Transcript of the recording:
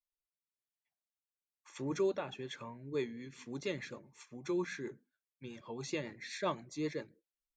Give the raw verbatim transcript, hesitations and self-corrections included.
福州大学城位于福建省福州市闽侯县上街镇。